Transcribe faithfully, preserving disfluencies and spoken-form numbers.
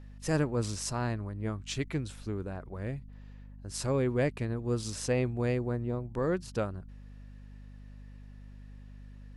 Said it was a sign when young chickens flew that way, and so he reckoned it was the same way when young birds done it.